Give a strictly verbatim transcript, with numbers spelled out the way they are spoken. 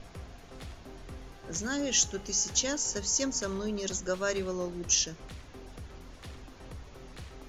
Знаешь, что ты сейчас совсем со мной не разговаривала лучше.